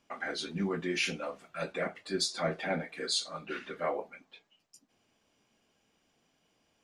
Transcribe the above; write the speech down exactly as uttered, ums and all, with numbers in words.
has a new edition of Adeptus Titanicus under development.